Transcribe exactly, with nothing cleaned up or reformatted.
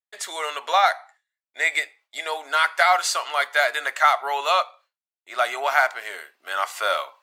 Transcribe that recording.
into it on the block, nigga, you know, knocked out or something like that. Then the cop roll up. He like, yo, what happened here? Man, I fell.